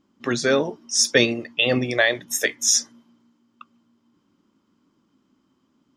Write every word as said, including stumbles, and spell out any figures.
Brazil, Spain and the United States.